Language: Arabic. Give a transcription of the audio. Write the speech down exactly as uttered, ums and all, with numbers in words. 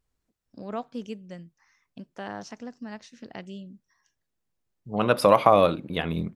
وراقي جدا. انت شكلك مالكش في القديم. وانا بصراحه يعني